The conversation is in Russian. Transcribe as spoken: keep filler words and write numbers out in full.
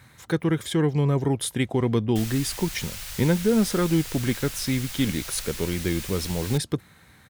в которых все равно наврут с три короба долго и скучно. Иногда нас радуют публикации Wikileaks, которые дают возможность под